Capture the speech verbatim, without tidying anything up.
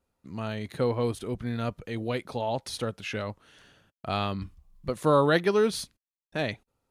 my co-host opening up a White Claw to start the show. Um, but for our regulars, hey,